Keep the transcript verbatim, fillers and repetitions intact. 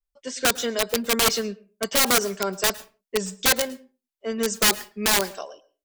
description of information metabolism concept is given in his book Melancholy.